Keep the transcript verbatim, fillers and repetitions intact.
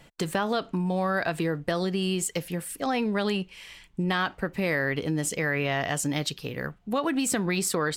develop more of your abilities if you're feeling really not prepared in this area as an educator? What would be some resources